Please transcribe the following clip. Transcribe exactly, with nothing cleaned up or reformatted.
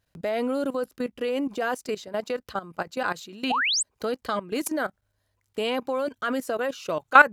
बेंगळूर वचपी ट्रेन ज्या स्टेशनाचेर थांबपाची आशिल्ली थंय थांबलीच ना तें पळोवन आमी सगळे शॉकाद.